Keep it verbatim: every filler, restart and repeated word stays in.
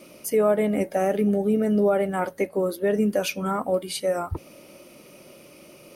Nazioaren eta herri mugimenduaren arteko ezberdintasuna horixe da.